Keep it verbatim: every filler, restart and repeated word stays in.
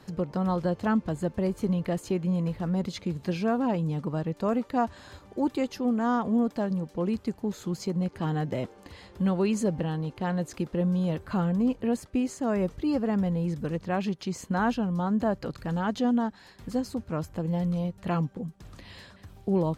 Izbor Donalda Trumpa za predsjednika Sjedinjenih Američkih Država i njegova retorika utječu na unutarnju politiku susjedne Kanade. Novoizabrani kanadski premijer Carney raspisao je prijevremene izbore tražeći snažan mandat od Kanađana za suprotstavljanje Trumpu. U